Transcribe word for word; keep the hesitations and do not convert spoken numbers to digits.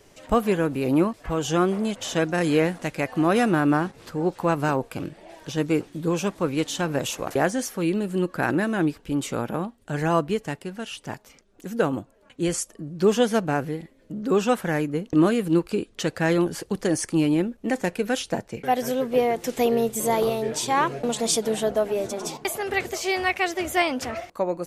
Po wyrobieniu porządnie trzeba je, tak jak moja mama, tłukła wałkiem, żeby dużo powietrza weszło. Ja ze swoimi wnukami, a mam ich pięcioro, robię takie warsztaty w domu. Jest dużo zabawy, dużo frajdy. Moje wnuki czekają z utęsknieniem na takie warsztaty. Bardzo lubię tutaj mieć zajęcia. Można się dużo dowiedzieć. Jestem praktycznie na każdych zajęciach. Koło